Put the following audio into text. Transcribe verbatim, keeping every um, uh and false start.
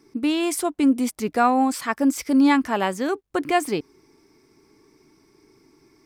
बे शपिं डिस्ट्रिक्टआव साखोन सिखोननि आंखालआ जोबोद गाज्रि!